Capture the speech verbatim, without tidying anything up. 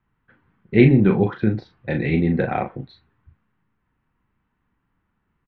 Eén in de ochtend en één in de avond.